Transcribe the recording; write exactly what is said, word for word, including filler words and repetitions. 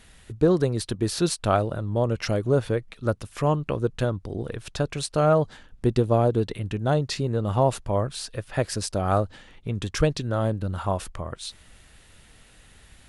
The building is to be systyle and monotriglyphic. Let the front of the temple, if tetrastyle, be divided into nineteen and a half parts, if hexastyle, into twenty-nine and a half parts.